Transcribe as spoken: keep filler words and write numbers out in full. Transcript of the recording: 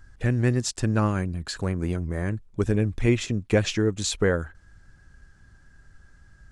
Ten minutes to nine, exclaimed the young man, with an impatient gesture of despair.